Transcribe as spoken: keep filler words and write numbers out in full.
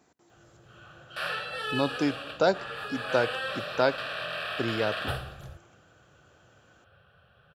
Но ты так и так и так приятна.